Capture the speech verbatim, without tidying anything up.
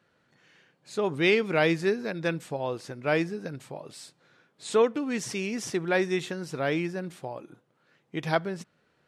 So wave rises and then falls and rises and falls. So too we see civilizations rise and fall. It happens